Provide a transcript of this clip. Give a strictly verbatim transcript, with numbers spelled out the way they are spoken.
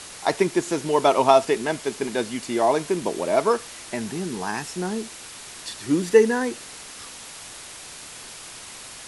I think this says more about Ohio State and Memphis than it does U T Arlington, but whatever. And then last night, Tuesday night,